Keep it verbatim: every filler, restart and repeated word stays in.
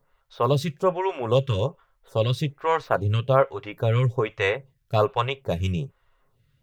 চলচ্চিত্ৰবোৰো মূলতঃ চলচ্চিত্ৰৰ স্বাধীনতাৰ অধিকাৰৰ সৈতে কাল্পনিক কাহিনী।